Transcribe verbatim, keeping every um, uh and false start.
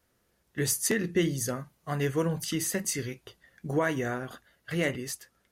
Le style paysan en est volontiers satirique, gouailleur, réaliste.